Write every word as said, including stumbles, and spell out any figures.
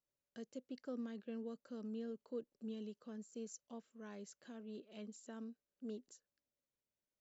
A typical migrant worker meal could merely consist of rice curry and some meat